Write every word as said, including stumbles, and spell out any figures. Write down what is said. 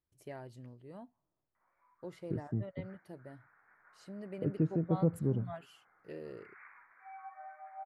ihtiyacın oluyor. O şeyler de Kesinlikle. önemli tabii. Şimdi Ya benim bir kesinlikle toplantım katılıyorum. var. Ee,